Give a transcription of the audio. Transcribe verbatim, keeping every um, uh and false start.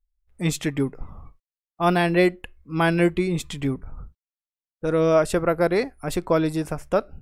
Institute, unaided minority institute. तर अशा प्रकारे असे कॉलेजेस असतात.